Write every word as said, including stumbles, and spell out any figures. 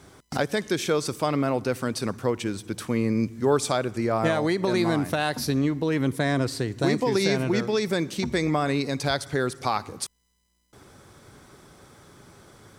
I think this shows a fundamental difference in approaches between your side of the aisle. Yeah, we believe in facts, and you believe in fantasy. Thank we believe, you, Senator. We believe in keeping money in taxpayers' pockets.